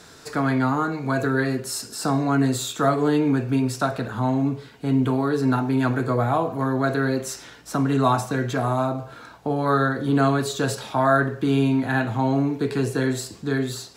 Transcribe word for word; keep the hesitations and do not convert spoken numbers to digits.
What's going on, whether it's someone is struggling with being stuck at home indoors and not being able to go out, or whether it's somebody lost their job, or, you know, it's just hard being at home because there's there's